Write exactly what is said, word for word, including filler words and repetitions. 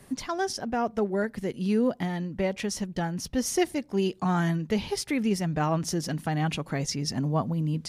Tell us about the work that you and Beatrice have done specifically on the history of these imbalances and financial crises and what we need